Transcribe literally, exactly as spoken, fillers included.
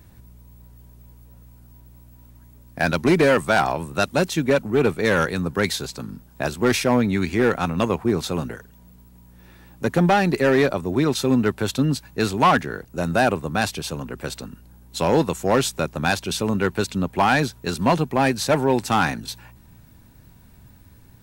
And a bleed air valve that lets you get rid of air in the brake system, as we're showing you here on another wheel cylinder. The combined area of the wheel cylinder pistons is larger than that of the master cylinder piston. So the force that the master cylinder piston applies is multiplied several times,